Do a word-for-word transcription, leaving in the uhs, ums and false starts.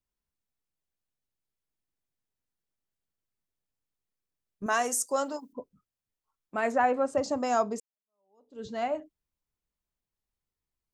Mas quando, mas aí vocês também observam outros, né?